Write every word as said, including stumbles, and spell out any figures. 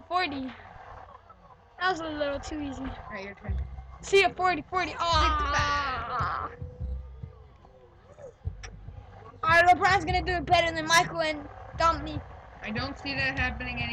forty. That was a little too easy. Alright, your turn. See ya, forty, forty. Oh. Alright, LeBron's gonna do it better than Michael and dump me. I don't see that happening anymore.